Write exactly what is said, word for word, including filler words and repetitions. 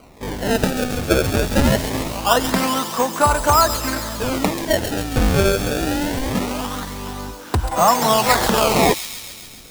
Ayrılık kokar kaç ama başarı